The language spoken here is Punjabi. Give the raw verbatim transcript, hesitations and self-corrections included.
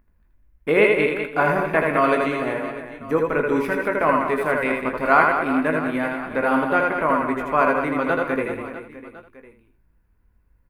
ਇਹ ਇੱਕ ਅਹਿਮ ਟੈਕਨੋਲੋਜੀ ਹੈ ਜੋ ਪ੍ਰਦੂਸ਼ਣ ਘਟਾਉਣ ਤੇ ਸਾਡੇ ਪਥਰਾਟ ਈਂਧਨ ਦੀਆਂ ਦਰਾਮਦਾਂ ਘਟਾਉਣ ਵਿੱਚ ਭਾਰਤ ਦੀ ਮਦਦ ਕਰੇਗੀ।